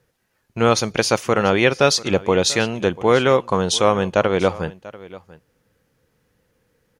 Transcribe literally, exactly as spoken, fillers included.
Nuevas empresas fueron abiertas y la población del pueblo comenzó a aumentar velozmente.